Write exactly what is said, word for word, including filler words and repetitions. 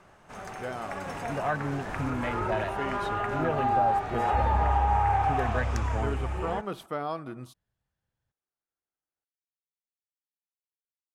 down. The argument can be made that it really does push them to their breaking point. There's a promise found in